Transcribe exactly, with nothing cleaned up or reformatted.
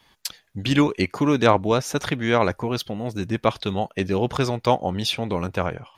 Billaud et Collot d'Herbois s'attribuèrent la correspondance des départements et des représentants en mission dans l'intérieur.